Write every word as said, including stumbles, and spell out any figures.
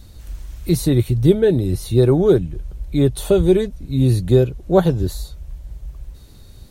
Isellek-d iman-is, yerwel, yeṭṭef abrid, yezger weḥd-s.